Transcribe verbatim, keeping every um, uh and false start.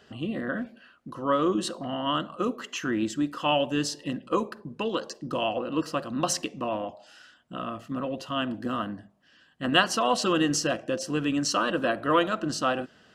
here grows on oak trees. We call this an oak bullet gall. It looks like a musket ball uh, from an old-time gun. And that's also an insect that's living inside of that, growing up inside of